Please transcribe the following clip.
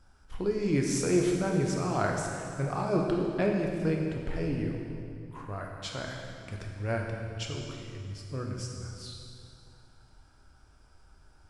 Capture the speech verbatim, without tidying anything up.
"Please save Nanny's eyes, and I'll do anything to pay you," cried Jack, getting red and choky in his earnestness.